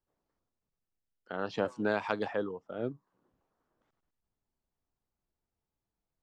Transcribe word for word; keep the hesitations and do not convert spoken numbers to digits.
انا شايف انها حاجه حلوه، فاهم.